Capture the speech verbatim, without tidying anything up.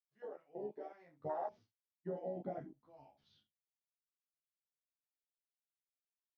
If you're an old guy in golf, you're an old guy who golfs.